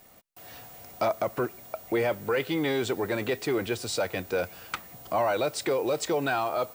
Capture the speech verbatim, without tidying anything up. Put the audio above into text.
Uh, a per we have breaking news that we're going to get to in just a second. Uh, all right, let's go. Let's go now up